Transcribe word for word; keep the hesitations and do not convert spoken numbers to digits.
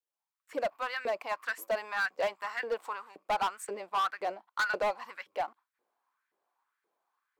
Till att börja med kan jag trösta dig med att jag inte heller får ihop balansen i vardagen alla dagar i veckan.